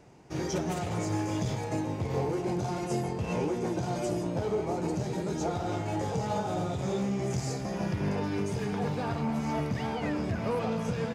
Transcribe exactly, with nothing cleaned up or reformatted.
Get your hands, oh we can dance, oh we can dance, everybody's taking the chance.